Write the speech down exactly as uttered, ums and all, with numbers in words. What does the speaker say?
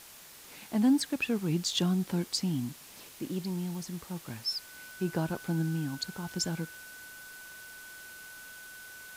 And then Scripture reads John thirteen. The evening meal was in progress. He got up from the meal, took off his outer